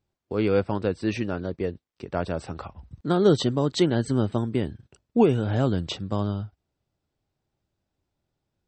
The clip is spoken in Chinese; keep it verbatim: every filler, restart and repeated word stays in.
我也会放在资讯栏那边给大家参考。那热钱包进来这么方便，为何还要冷钱包呢？